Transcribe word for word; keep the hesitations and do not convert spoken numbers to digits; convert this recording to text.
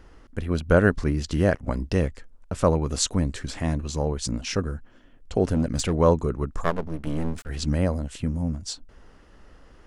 But he was better pleased yet when Dick, a fellow with a squint whose hand was always in the sugar, told him that Mister Wellgood would probably be in for his mail in a few moments.